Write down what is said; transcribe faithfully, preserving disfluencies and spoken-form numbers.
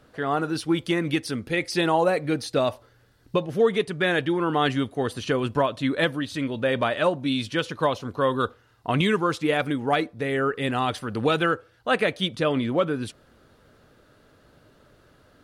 Carolina this weekend, get some picks in, all that good stuff. But before we get to Ben, I do want to remind you, of course, the show is brought to you every single day by L B's just across from Kroger on University Avenue right there in Oxford. The weather, like I keep telling you, the weather this